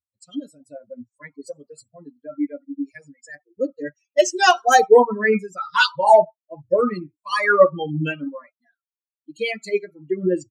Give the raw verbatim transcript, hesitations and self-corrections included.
a ton of times I've been frankly somewhat disappointed the W W E hasn't exactly looked there. It's not like Roman Reigns is a hot ball of burning fire of momentum right now. You can't take it from doing his